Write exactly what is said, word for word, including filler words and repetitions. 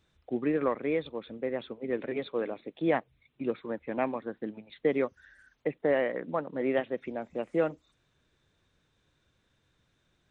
cubrir los riesgos en vez de asumir el riesgo de la sequía, y lo subvencionamos desde el Ministerio. Este, bueno, medidas de financiación.